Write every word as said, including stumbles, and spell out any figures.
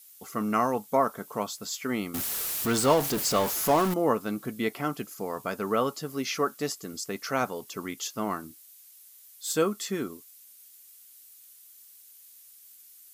from gnarled bark across the stream resolved itself far more than could be accounted for by the relatively short distance they traveled to reach Thorn. So, too,